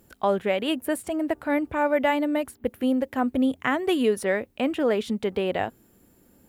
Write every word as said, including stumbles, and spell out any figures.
already existing in the current power dynamics between the company and the user in relation to data.